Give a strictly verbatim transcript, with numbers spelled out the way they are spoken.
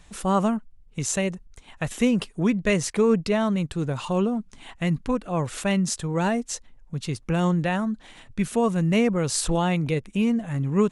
"Father," he said, "I think we'd best go down into the hollow and put our fence to rights, which is blown down, before the neighbors' swine get in and root